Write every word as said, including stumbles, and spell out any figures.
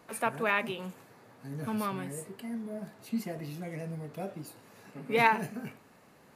Stop wagging. I know. Oh, mamas. Right at the camera. She's happy she's not gonna have no more puppies. Yeah.